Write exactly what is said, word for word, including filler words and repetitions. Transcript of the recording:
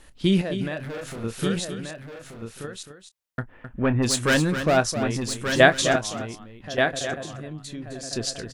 He had he met her for the first he met her for the first when his when friend his and classmate, his friend Jack Strathmore, Jack Strathmore him to his sister.